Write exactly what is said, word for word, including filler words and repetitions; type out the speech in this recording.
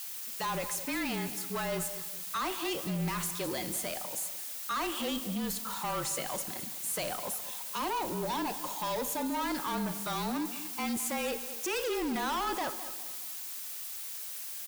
that experience was, I hate masculine sales. I hate used car salesman sales. I don't want to call someone on the phone and say, did you know that